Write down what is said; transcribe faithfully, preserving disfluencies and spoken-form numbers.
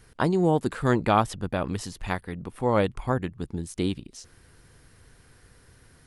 I knew all the current gossip about Missus Packard before I had parted with Miz Davies.